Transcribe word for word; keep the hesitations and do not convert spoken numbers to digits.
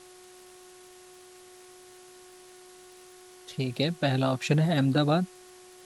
ठीक है, पहला ऑप्शन है अहमदाबाद।